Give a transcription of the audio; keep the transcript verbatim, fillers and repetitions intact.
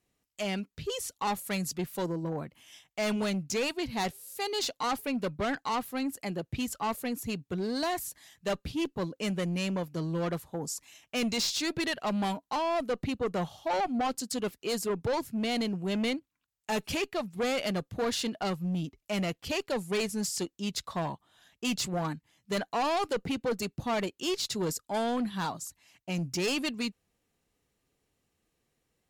and peace offerings before the Lord. And when David had finished offering the burnt offerings and the peace offerings, he blessed the people in the name of the Lord of hosts, and distributed among all the people, the whole multitude of Israel, both men and women, a cake of bread and a portion of meat, and a cake of raisins to each call, each one. Then all the people departed, each to his own house. And David returned